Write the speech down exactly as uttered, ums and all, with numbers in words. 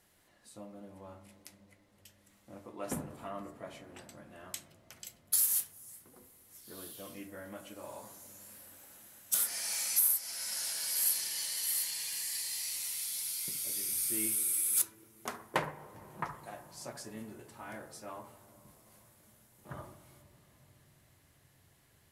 So I'm going to, uh, I'm going to put less than a pound of pressure in it right now. Really don't need very much at all. As you can see, that sucks it into the tire itself. Um,